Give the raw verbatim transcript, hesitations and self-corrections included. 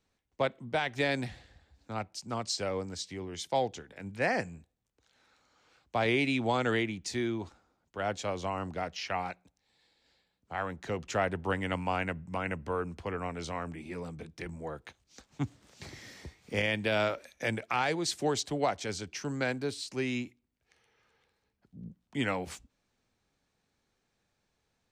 But back then, not, not so, and the Steelers faltered. And then, by eighty-one or eighty-two, Bradshaw's arm got shot. Myron Cope tried to bring in a minor, minor bird and put it on his arm to heal him, but it didn't work. and uh, and I was forced to watch as a tremendously, you know,